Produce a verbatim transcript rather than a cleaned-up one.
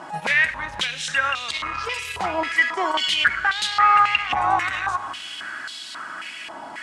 very special. You seem to do it fine.